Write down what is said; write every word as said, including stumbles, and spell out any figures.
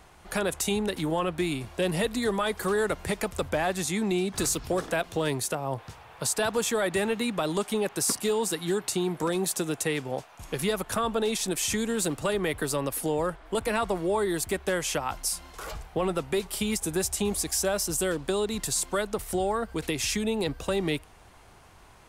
kind of team that you want to be. Then head to your MyCareer to pick up the badges you need to support that playing style. Establish your identity by looking at the skills that your team brings to the table. If you have a combination of shooters and playmakers on the floor, look at how the Warriors get their shots. One of the big keys to this team's success is their ability to spread the floor with a shooting and playmaking